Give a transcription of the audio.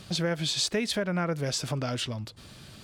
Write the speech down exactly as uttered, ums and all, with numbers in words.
zwerven ze steeds verder naar het westen van Duitsland.